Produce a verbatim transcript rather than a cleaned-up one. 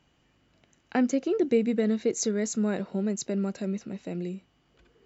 I'm taking the baby benefits to rest more at home and spend more time with my family